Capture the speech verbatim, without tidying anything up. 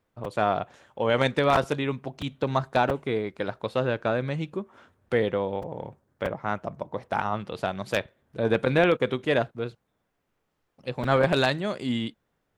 O sea, obviamente va a salir un poquito más caro que, que las cosas de acá de México, pero, pero ajá, tampoco es tanto, o sea, no sé. Eh, Depende de lo que tú quieras, pues. Es una vez al año y